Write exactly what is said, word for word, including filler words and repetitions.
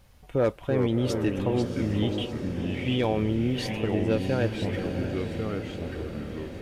Peu après ministre des Travaux publics, puis en ministre des Affaires étrangères.